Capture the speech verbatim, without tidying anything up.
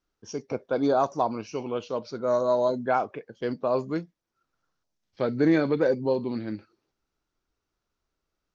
السكه التانيه اطلع من الشغل اشرب سيجاره وارجع، ك- فهمت قصدي؟ فالدنيا بدات برضه من هنا.